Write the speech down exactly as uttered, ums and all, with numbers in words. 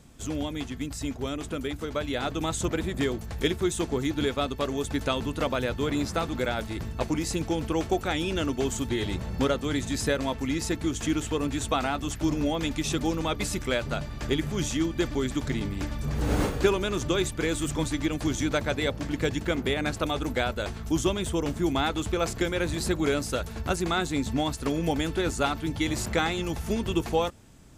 Um homem de vinte e cinco anos também foi baleado, mas sobreviveu. Ele foi socorrido e levado para o Hospital do Trabalhador em estado grave. A polícia encontrou cocaína no bolso dele. Moradores disseram à polícia que os tiros foram disparados por um homem que chegou numa bicicleta. Ele fugiu depois do crime. Pelo menos dois presos conseguiram fugir da cadeia pública de Cambé nesta madrugada. Os homens foram filmados pelas câmeras de segurança. As imagens mostram o momento exato em que eles caem no fundo do fórum.